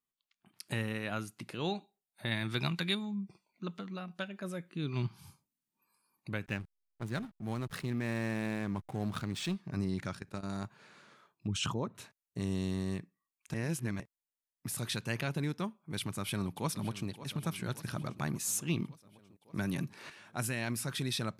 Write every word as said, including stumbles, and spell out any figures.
אז תקראו, וגם תגיבו לפרק הזה, כאילו, בהתאם. אז יאללה, בואו נתחיל ממקום חמישי, אני אקח את המושכות. טייז, משחק שאתה הכרת לי אותו, ויש מצב שלנו קרוס, למרות שיש מצב שהוא יצא לך ב-אלפיים ועשרים. מעניין. אז המשחק שלי של